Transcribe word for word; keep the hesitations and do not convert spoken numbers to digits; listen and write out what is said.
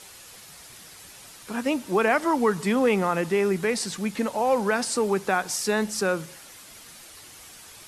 But I think whatever we're doing on a daily basis, we can all wrestle with that sense of,